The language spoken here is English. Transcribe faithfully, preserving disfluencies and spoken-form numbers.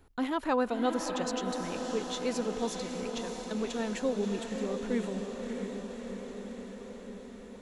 I have, however, another suggestion to make, which is of a positive nature, and which I am sure will meet with your approval.